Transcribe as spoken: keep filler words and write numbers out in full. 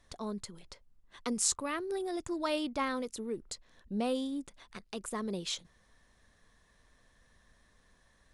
onto it, and scrambling a little way down its root, made an examination.